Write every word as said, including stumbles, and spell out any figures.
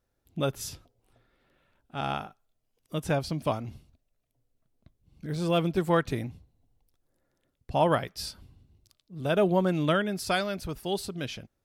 Let's uh, let's have some fun. Verses eleven through fourteen. Paul writes, "Let a woman learn in silence with full submission.